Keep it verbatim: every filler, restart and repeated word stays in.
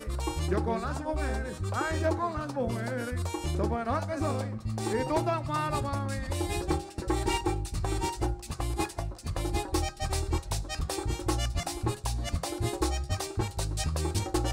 Yo con las mujeres, ay, yo con las mujeres, lo bueno que soy, y tú tan malo para mí.